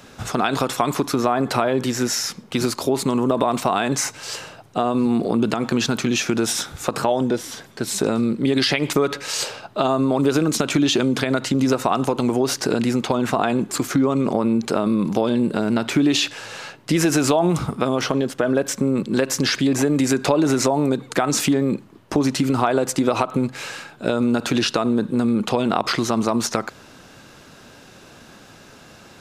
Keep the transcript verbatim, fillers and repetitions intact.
von Eintracht Frankfurt zu sein, Teil dieses, dieses großen und wunderbaren Vereins. Ähm, und bedanke mich natürlich für das Vertrauen, das, das ähm, mir geschenkt wird. Ähm, und wir sind uns natürlich im Trainerteam dieser Verantwortung bewusst, äh, diesen tollen Verein zu führen und ähm, wollen äh, natürlich diese Saison, wenn wir schon jetzt beim letzten, letzten Spiel sind, diese tolle Saison mit ganz vielen positiven Highlights, die wir hatten, ähm, natürlich dann mit einem tollen Abschluss am Samstag